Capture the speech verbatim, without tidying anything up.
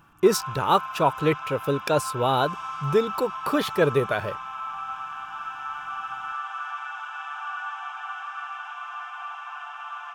इस dark chocolate truffle का स्वाद दिल को खुश कर देता है।